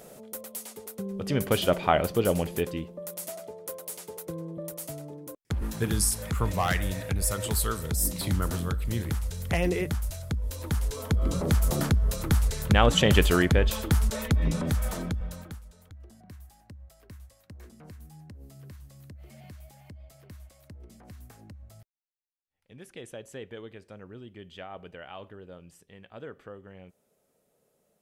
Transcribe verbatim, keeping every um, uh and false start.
Let's even push it up higher. Let's push it up one fifty. That is providing an essential service to members of our community. And it... Now let's change it to repitch. In this case, I'd say Bitwig has done a really good job with their algorithms in other programs.